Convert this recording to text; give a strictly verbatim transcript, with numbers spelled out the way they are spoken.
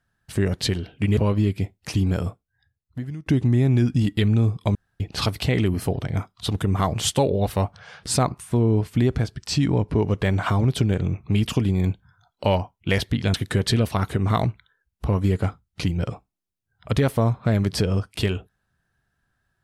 fører til Lynetteholm påvirke klimaet. Vi vil nu dykke mere ned i emnet om trafikale udfordringer, som København står overfor, samt få flere perspektiver på, hvordan havnetunnelen, metrolinjen og lastbilerne skal køre til og fra København, påvirker klimaet. Og derfor har jeg inviteret Kjeld